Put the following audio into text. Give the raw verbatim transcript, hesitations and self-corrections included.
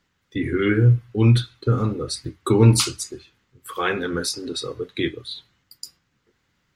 Die Höhe und der Anlass liegt grundsätzlich im freien Ermessen des Arbeitgebers.